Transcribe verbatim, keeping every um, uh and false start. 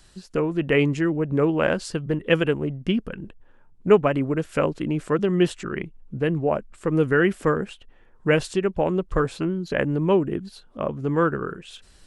as though the danger would no less have been evidently deepened, nobody would have felt any further mystery than what, from the very first, rested upon the persons and the motives of the murderers.